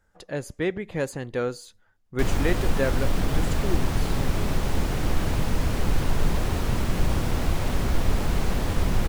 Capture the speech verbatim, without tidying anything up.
as baby care centers, which later developed into schools.